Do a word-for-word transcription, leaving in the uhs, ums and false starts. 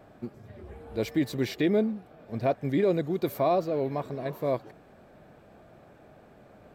das Spiel zu bestimmen und hatten wieder eine gute Phase, aber machen einfach